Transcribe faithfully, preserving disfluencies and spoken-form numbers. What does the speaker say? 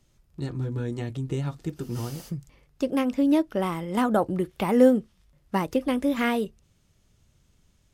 Dạ, mời mời nhà kinh tế học tiếp tục nói. Chức năng thứ nhất là lao động được trả lương. Và chức năng thứ hai